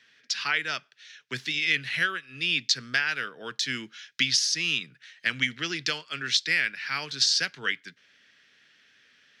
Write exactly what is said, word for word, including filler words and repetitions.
tied up with the inherent need to matter or to be seen, and we really don't understand how to separate the